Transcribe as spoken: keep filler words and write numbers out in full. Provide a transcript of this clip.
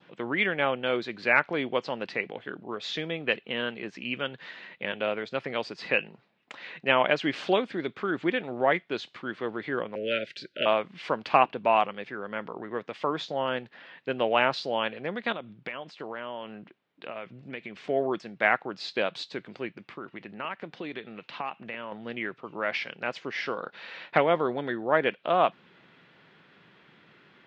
The reader now knows exactly what's on the table here. We're assuming that n is even, and uh, there's nothing else that's hidden. Now, as we flow through the proof, we didn't write this proof over here on the left uh, from top to bottom, if you remember. We wrote the first line, then the last line, and then we kind of bounced around uh, making forwards and backwards steps to complete the proof. We did not complete it in the top-down linear progression, that's for sure. However, when we write it up,